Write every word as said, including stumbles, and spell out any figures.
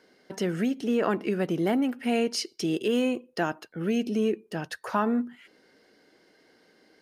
Readly und über die Landingpage de punkt readly punkt com